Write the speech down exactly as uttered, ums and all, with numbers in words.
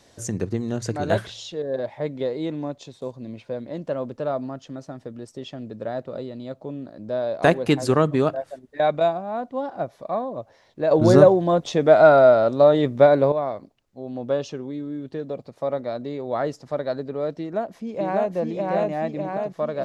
بس انت بتبني نفسك للاخر. مالكش حجة. ايه الماتش سخن؟ مش فاهم. انت لو بتلعب ماتش مثلا في بلاي ستيشن بدراعات وايا يكن، ده اول تاكد حاجة زرار بيوقف. هتوقف اللعبة، هتوقف. اه. لا، ولو بالظبط. ماتش بقى لايف بقى اللي هو ومباشر وي وي وتقدر تتفرج عليه، وعايز تتفرج عليه دلوقتي، لا، في لا، اعادة في ليه تاني اعادة عادي، في ممكن اعادة تتفرج